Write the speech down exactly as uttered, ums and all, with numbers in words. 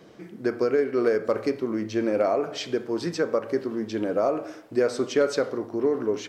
de părerile Parchetului General și de poziția Parchetului General, de Asociația Procurorilor și